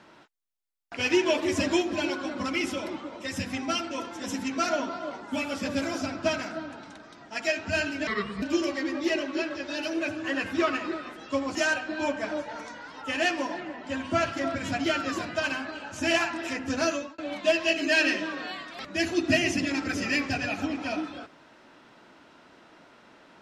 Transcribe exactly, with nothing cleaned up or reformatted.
Pedimos que se cumplan los compromisos que se firmando, que se firmaron cuando se cerró Santana. Aquel plan de futuro que vendieron antes de unas elecciones, como Sear Boca. Queremos que el parque empresarial de Santana sea gestionado desde Linares. Deje usted, señora presidenta de la Junta,